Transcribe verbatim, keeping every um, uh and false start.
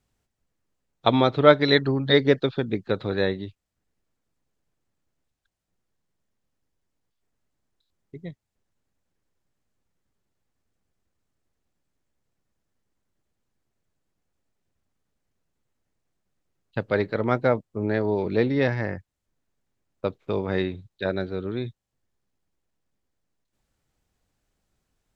अब मथुरा के लिए ढूंढेंगे तो फिर दिक्कत हो जाएगी। ठीक है। अच्छा, परिक्रमा का तुमने वो ले लिया है? तब तो भाई जाना जरूरी।